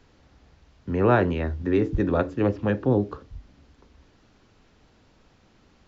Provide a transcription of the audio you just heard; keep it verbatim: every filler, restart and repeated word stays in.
millania двести двадцать восьмой полк